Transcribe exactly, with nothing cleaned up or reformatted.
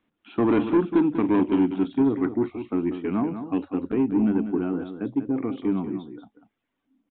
Sobresurten per la utilització de recursos tradicionals al servei d'una depurada estètica racionalista.